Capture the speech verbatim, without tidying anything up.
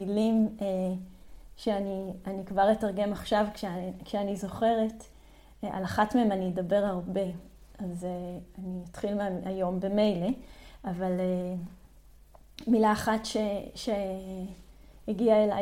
מילים שאני אני כבר אתרגם עכשיו כשאני, כשאני זוכרת. על אחת מהם אני אדבר הרבה, אז אני אתחיל היום במילא, אבל מילה אחת ש, שהגיעה אליי